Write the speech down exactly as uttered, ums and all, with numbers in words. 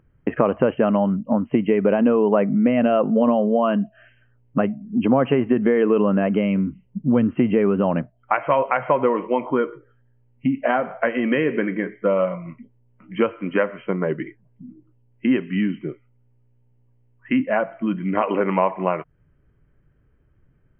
He's caught a touchdown on, on C J, but I know like man up, one-on-one, like Jamar Chase did very little in that game when C J was on him. I saw I saw there was one clip. He It may have been against um, Justin Jefferson maybe. He abused him. He absolutely did not let him off the line.